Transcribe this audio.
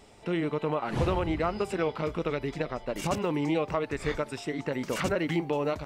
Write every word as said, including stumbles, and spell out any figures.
ということもあり、子供にランドセルを買うことができなかったり、パンの耳を食べて生活していたりと、かなり貧乏な家